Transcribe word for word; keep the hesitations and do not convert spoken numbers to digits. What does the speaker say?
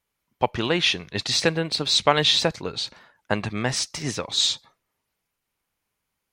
Population is descendants of Spanish settlers and mestizos.